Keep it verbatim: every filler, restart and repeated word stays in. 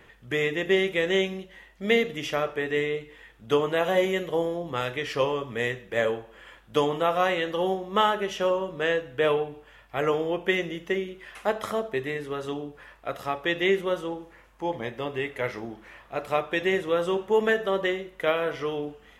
Bede beginning, med die Schappede, Donnerei en rom, magesho met bel. Donnerei en rom, magesho met bel. Allons au pénité, attraper des oiseaux, attraper des oiseaux pour mettre dans des cajots, attraper des oiseaux pour mettre dans des cajots.